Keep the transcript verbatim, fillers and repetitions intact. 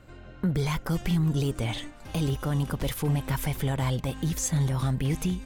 Black Opium Glitter, el icónico perfume café floral de Yves Saint Laurent Beauty,